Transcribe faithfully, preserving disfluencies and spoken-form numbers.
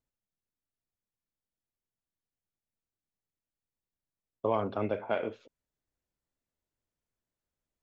طبعا انت عندك حق في